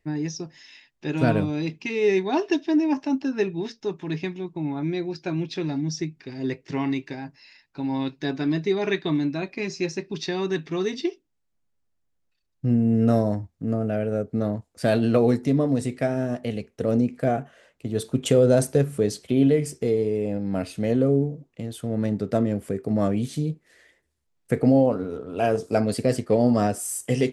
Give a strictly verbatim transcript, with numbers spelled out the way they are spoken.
y eso. Claro. Pero es que igual depende bastante del gusto. Por ejemplo, como a mí me gusta mucho la música electrónica, como te- también te iba a recomendar que si has escuchado de Prodigy. No, no, la verdad no. O sea, la última música electrónica que yo escuché o Daste fue Skrillex, eh, Marshmello, en su momento también fue como Avicii. Fue como la, la música así como más